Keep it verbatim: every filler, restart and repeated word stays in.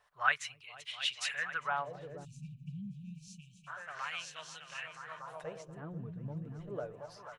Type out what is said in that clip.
Lighting it, she turned around, lying on the bed, face downward among the pillows.